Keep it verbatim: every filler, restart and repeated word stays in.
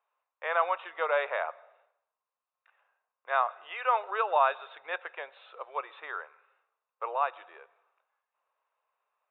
And I want you to go to Ahab. Now, you don't realize the significance of what he's hearing, but Elijah did.